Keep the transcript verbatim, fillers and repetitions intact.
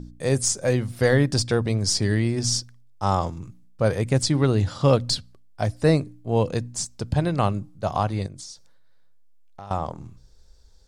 it's a very disturbing series, um, but it gets you really hooked. I think, well, it's dependent on the audience. Um,